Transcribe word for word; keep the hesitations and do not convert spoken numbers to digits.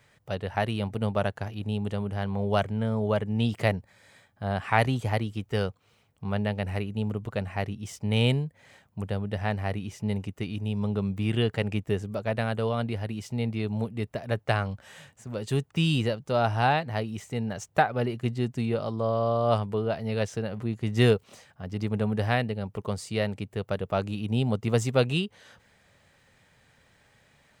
pada hari yang penuh barakah ini. Mudah-mudahan mewarna-warnikan uh, hari-hari kita. Memandangkan hari ini merupakan hari Isnin. Mudah-mudahan hari Isnin kita ini menggembirakan kita. Sebab kadang ada orang di hari Isnin dia mood dia tak datang. Sebab cuti Sabtu Ahad, hari Isnin nak start balik kerja tu, ya Allah, beratnya rasa nak pergi kerja. Ha, jadi mudah-mudahan dengan perkongsian kita pada pagi ini, motivasi pagi,